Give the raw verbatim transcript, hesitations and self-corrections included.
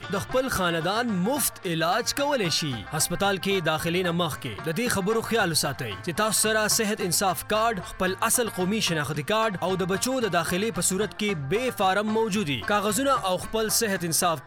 د خپل خاندان مفت علاج کولای شي. هسپتال کې داخلي نه مخکې د دې خبرو خیال وساتئ چې تاسو سره صحت انصاف کارت، خپل اصل قومي شناختی کارت او د بچو د داخلي په صورت کې بے فارم موجودي کاغذونه او خپل صحت انصاف